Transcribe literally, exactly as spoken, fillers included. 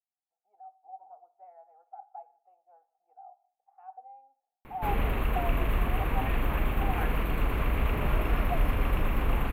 you know, Voldemort was there and they were trying to fight and things are, you know, happening. Um,